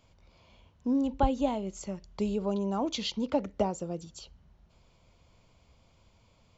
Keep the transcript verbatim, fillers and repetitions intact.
не появится ты его не научишь никогда заводить